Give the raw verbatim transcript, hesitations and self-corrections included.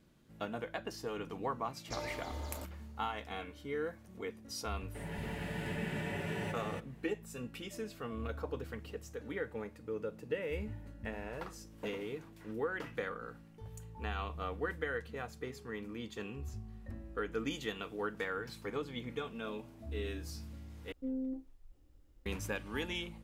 Another episode of the Warboss Chowder Shop. I am here with some uh, bits and pieces from a couple different kits that we are going to build up today as a Word Bearer. Now, uh, Word Bearer Chaos Space Marine Legions, or the Legion of Word Bearers, for those of you who don't know, is a Marines that really